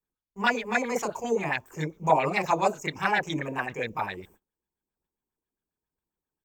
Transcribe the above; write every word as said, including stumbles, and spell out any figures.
ไม่ไม่ไม่สักครู่ไงคือบอกแล้วไงครับว่าสิบห้านาทีเนี่ยมันนานเกินไป